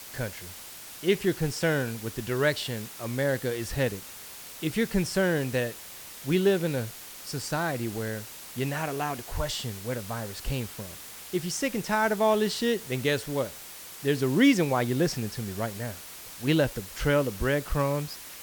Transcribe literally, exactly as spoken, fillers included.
country. If you're concerned with the direction America is headed, if you're concerned that we live in a society where you're not allowed to question where the virus came from, if you're sick and tired of all this shit, then guess what? There's a reason why you're listening to me right now. We left a trail of breadcrumbs